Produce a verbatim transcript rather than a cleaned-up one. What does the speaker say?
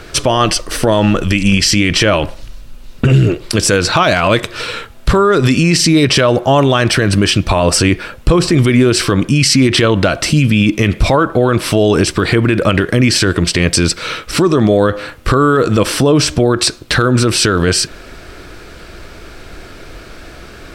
Response from the E C H L. It says, "Hi, Alec. Per the E C H L online transmission policy, posting videos from E C H L dot T V in part or in full is prohibited under any circumstances. Furthermore, per the Flow Sports Terms of Service,